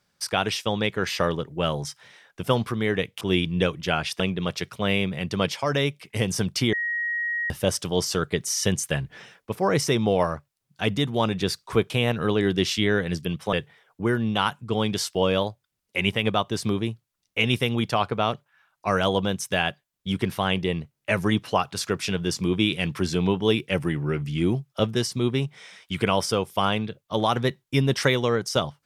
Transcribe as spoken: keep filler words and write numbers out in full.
Scottish filmmaker Charlotte Wells. The film premiered at Cannes. Note, Josh, thanks to much acclaim and to much heartache and some tears on the festival circuit since then. Before I say more, I did want to just quick can earlier this year and has been played. We're not going to spoil anything about this movie. Anything we talk about are elements that you can find in every plot description of this movie and presumably every review of this movie. You can also find a lot of it in the trailer itself.